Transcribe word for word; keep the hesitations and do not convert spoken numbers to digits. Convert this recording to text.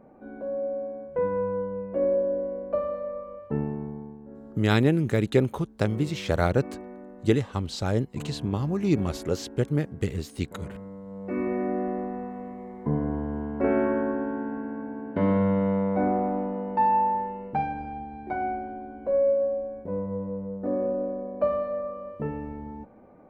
میانین گرِکین کھوت تمہِ وِزِ شرارت ییلہِ ہمساین أکس معمولی مسلس پیٹھ مےٚ بے عزتی کٔر۔